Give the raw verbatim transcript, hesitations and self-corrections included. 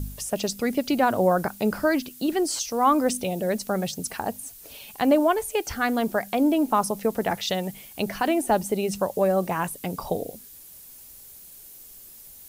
such as three fifty dot org, encouraged even stronger standards for emissions cuts, and they want to see a timeline for ending fossil fuel production and cutting subsidies for oil, gas, and coal.